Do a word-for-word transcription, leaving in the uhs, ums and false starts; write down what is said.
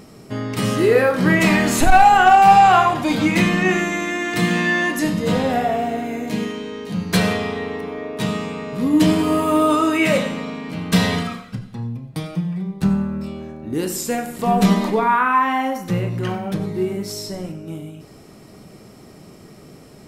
There is hope for you today. Ooh, yeah. Listen for the choirs, they're gonna be singing.